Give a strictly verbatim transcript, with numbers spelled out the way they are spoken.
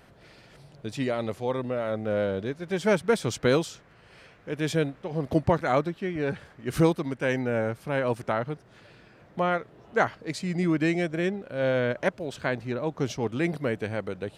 Dat zie je aan de vormen. Aan, uh, dit. Het is best, best wel speels. Het is een, toch een compact autootje. Je, je vult hem meteen uh, vrij overtuigend. Maar ja, ik zie nieuwe dingen erin. Uh, Apple schijnt hier ook een soort link mee te hebben. Dat